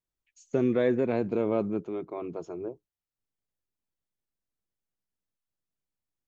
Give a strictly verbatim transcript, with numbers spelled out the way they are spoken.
Sunriser Hyderabad में तुम्हें कौन पसंद है?